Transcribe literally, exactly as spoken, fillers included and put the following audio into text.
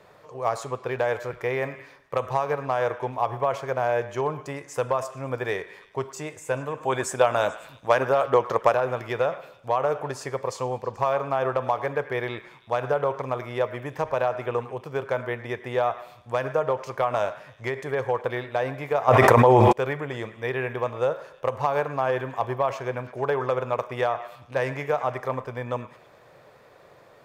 ആശുപത്രി director K N Prabhakaran നായർക്കും അഭിഭാഷകനായ John T സെബാസ്റ്റ്യനുമെതിരെ Kochi central പോലീസിലാണ് വനിതാ ഡോക്ടർ പരാതി നൽകിയത്. വാടക കുടിശ്ശിക പ്രശ്നവും പ്രഭാകരൻ നായരുടെ മകന്റെ പേരിൽ വനിതാ ഡോക്ടർ നൽകിയ വിവിധ പരാതികളും ഒത്തുതീർക്കാൻ വേണ്ടിയെത്തിയ വനിതാ ഡോക്ടർക്കാണ് ഗേറ്റ്വേ ഹോട്ടലിൽ ലൈംഗിക അതിക്രമവും തെറിവിളിയും നേരിടേണ്ടി വന്നത്. പ്രഭാകരൻ നായരും അഭിഭാഷകനും കൂടെയുള്ളവരും നടത്തിയ ലൈംഗിക അതിക്രമത്തിൽ നിന്നും